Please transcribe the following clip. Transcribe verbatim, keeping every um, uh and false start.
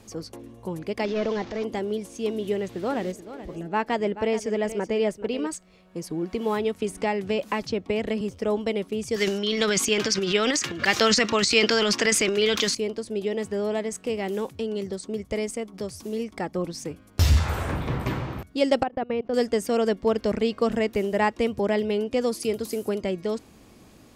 con el que cayeron a treinta mil cien millones de dólares por la baja del precio de las materias primas. En su último año fiscal, B H P registró un beneficio de mil novecientos millones, un catorce por ciento de los trece mil ochocientos millones de dólares que ganó en el dos mil trece dos mil catorce. Y el Departamento del Tesoro de Puerto Rico retendrá temporalmente doscientos cincuenta y dos